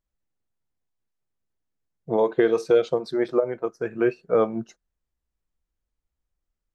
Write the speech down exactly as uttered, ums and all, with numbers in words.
Okay, das ist ja schon ziemlich lange tatsächlich. Ähm,